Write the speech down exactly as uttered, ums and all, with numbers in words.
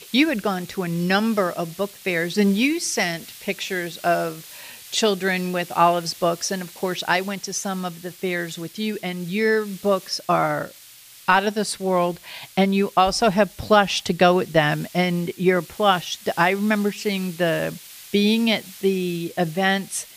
You had gone to a number of book fairs, and you sent pictures of children with Olive's books. And of course, I went to some of the fairs with you, and your books are out of this world. And you also have plush to go with them. And your plush, I remember seeing the, being at the events